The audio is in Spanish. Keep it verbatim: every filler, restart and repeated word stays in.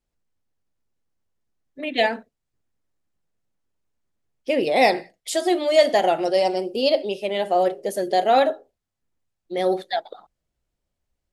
Mira, qué bien. Yo soy muy del terror, no te voy a mentir. Mi género favorito es el terror. Me gusta.